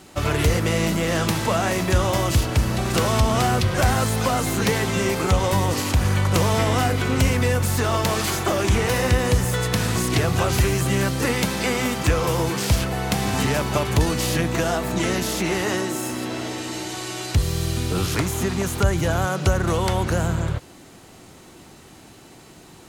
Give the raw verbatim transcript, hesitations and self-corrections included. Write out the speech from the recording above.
Временем поймешь, кто отдаст последний грош, кто отнимет все, что есть, с кем по жизни ты идешь, где попутчиков не счесть. Жизнь тернистая дорога,